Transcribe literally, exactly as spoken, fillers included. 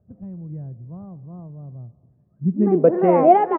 कायम हो गया आज, वाह वाह वाह वाह। जितने भी बच्चे